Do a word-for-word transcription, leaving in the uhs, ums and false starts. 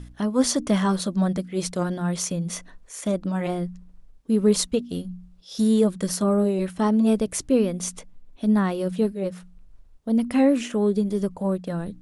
"I was at the house of Monte Cristo on our sins," said Morel. "We were speaking, he of the sorrow your family had experienced, and I of your grief, when a carriage rolled into the courtyard.